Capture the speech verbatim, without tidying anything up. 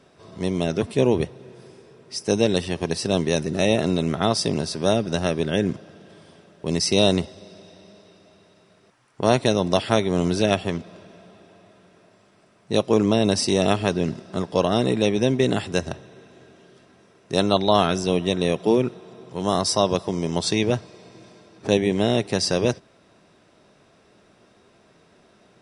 مما ذكروا به. استدل شيخ الإسلام بهذه الآية أن المعاصي من أسباب ذهاب العلم ونسيانه. وهكذا الضحاك بن مزاحم يقول ما نسي أحد القرآن إلا بذنب أحدثه، لأن الله عز وجل يقول وما أصابكم من مصيبة فبما كسبت